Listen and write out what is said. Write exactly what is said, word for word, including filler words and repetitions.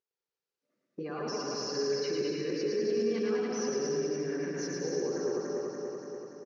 He also served two years as a Union officer in the American Civil War.